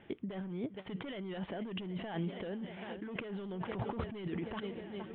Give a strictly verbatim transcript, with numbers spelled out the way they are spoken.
dernier, c'était l'anniversaire de Jennifer Aniston, l'occasion donc pour Courtney de lui parler.